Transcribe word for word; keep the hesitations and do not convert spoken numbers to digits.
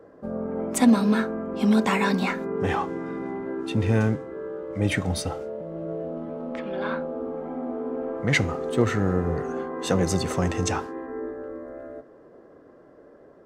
在忙吗？有没有打扰你啊？没有，今天没去公司。怎么了？没什么，就是想给自己放一天假。